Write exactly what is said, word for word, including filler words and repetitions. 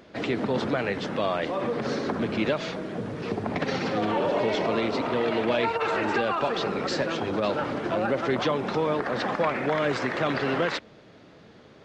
Of course, managed by Mickey Duff, who, of course, believes he can go all the way, and uh, boxing exceptionally well. And referee John Coyle has quite wisely come to the rescue.